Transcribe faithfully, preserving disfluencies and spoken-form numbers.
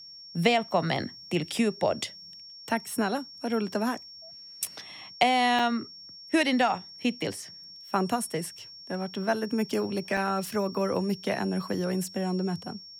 Välkommen till Q-pod. Tack snälla, vad roligt att vara här. Um, hur är din dag hittills? Fantastisk. Det har varit väldigt mycket olika frågor och mycket energi och inspirerande möten.